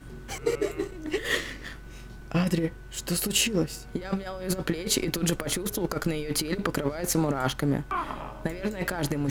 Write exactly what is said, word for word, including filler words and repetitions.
Адри, что случилось? Я обнял ее за плечи и тут же почувствовал, как на ее теле покрывается мурашками. Наверное, каждый мужчина